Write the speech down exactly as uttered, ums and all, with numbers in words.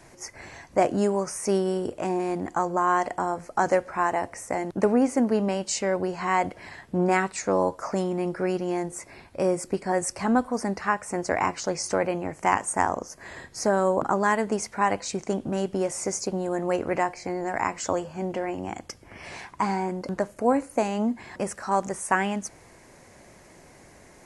that you will see in a lot of other products. And the reason we made sure we had natural, clean ingredients is because chemicals and toxins are actually stored in your fat cells. So a lot of these products you think may be assisting you in weight reduction, and they're actually hindering it. And the fourth thing is called the science